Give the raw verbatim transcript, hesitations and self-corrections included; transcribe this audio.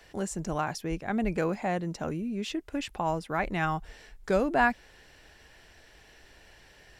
listen to last week, I'm going to go ahead and tell you, you should push pause right now. Go back.